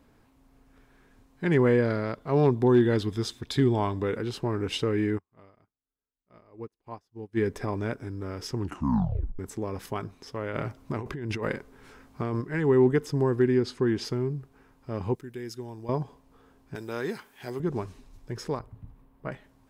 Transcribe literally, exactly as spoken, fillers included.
Anyway, uh, I won't bore you guys with this for too long, but I just wanted to show you uh, uh, what's possible via Telnet, and uh, someone it's a lot of fun. So I, uh, I hope you enjoy it. Um, anyway, we'll get some more videos for you soon. Uh, hope your day is going well, and uh, yeah, have a good one. Thanks a lot. Bye.